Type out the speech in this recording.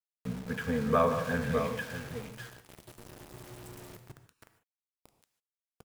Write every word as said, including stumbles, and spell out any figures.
between love and hate.